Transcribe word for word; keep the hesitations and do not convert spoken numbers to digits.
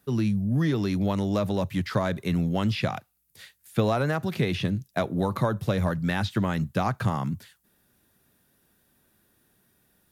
really, really want to level up your tribe in one shot, fill out an application at work hard play hard mastermind dot com